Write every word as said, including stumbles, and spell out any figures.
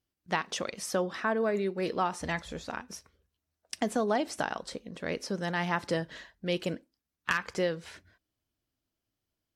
that choice. So how do I do weight loss and exercise? It's a lifestyle change, right? So then I have to make an active